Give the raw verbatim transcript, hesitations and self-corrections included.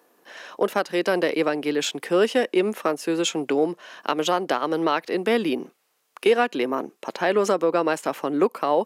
und Vertretern der evangelischen Kirche im französischen Dom am Gendarmenmarkt in Berlin. Gerald Lehmann, parteiloser Bürgermeister von Luckau,